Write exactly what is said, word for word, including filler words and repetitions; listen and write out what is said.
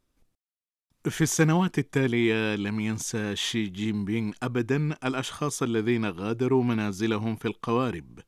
في السنوات التالية لم ينسى شي جين بينغ أبداً الأشخاص الذين غادروا منازلهم في القوارب